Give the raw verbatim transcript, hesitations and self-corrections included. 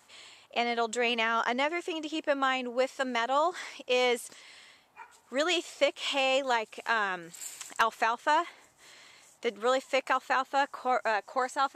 and it'll drain out. Another thing to keep in mind with the metal is really thick hay like um, alfalfa. The really thick alfalfa, cor uh, coarse alf